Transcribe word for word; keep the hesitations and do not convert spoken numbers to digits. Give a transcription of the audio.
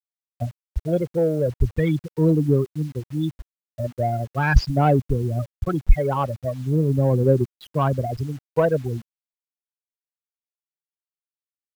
uh, political uh, debate earlier in the week, and uh, last night, a uh, pretty chaotic, I really no other way to describe it, as an incredibly